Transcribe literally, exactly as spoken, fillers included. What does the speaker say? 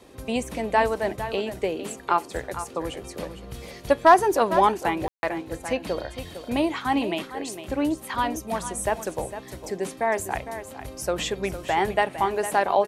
Bees can die within eight days after exposure to it. The presence of one fungicide in particular made honeymakers three times more susceptible to this parasite. So should we ban that fungicide altogether?